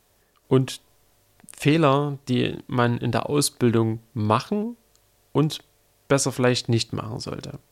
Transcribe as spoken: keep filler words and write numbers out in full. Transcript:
Und Fehler, die man in der Ausbildung machen und besser vielleicht nicht machen sollte.